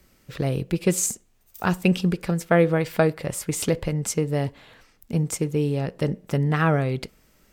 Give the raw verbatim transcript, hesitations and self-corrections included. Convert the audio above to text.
because our thinking becomes very, very focused. We slip into the into the uh, the, the narrowed